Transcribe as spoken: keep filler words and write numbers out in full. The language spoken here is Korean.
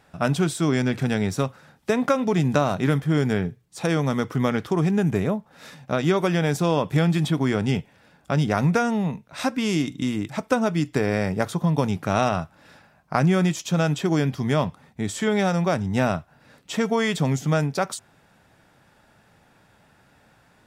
안철수 의원을 겨냥해서 땡깡 부린다 이런 표현을 사용하며 불만을 토로했는데요. 이와 관련해서 배현진 최고위원이 아니 양당 합의, 이 합당 합의 때 약속한 거니까 안 의원이 추천한 최고위원 두 명 수용해야 하는 거 아니냐. 최고위 정수만 짝